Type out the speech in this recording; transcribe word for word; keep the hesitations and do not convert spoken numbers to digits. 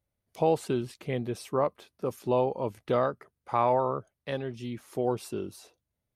Pulses can disrupt the flow of dark power energy forces.